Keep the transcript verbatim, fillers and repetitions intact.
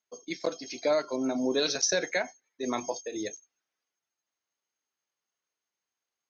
y fortificada con una muralla cerca de mampostería.